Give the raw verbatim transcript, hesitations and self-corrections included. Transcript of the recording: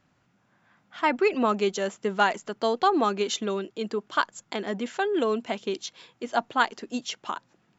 Hybrid mortgages divides the total mortgage loan into parts and a different loan package is applied to each part.